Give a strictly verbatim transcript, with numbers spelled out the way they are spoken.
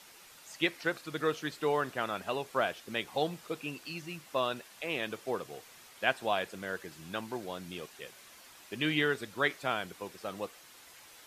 Skip trips to the grocery store and count on HelloFresh to make home cooking easy, fun, and affordable. That's why it's America's number one meal kit. The new year is a great time to focus on what